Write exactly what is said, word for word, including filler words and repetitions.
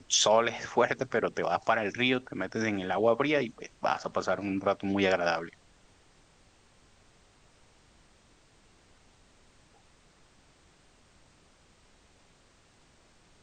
sol es fuerte, pero te vas para el río, te metes en el agua fría y pues vas a pasar un rato muy agradable.